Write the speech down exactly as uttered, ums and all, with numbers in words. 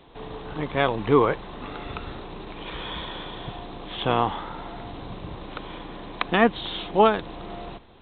I think that'll do it. So that's what